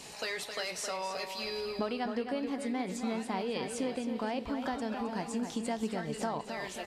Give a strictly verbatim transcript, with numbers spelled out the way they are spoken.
머리 감독은 하지만 지난 사 일 스웨덴과의 평가전 후 가진 기자회견에서